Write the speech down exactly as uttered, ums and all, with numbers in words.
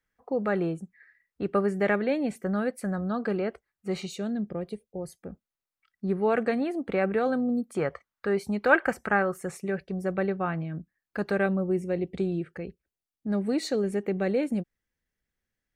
легкую болезнь и по выздоровлении становится на много лет защищенным против оспы. Его организм приобрел иммунитет, то есть не только справился с легким заболеванием, которое мы вызвали прививкой, но вышел из этой болезни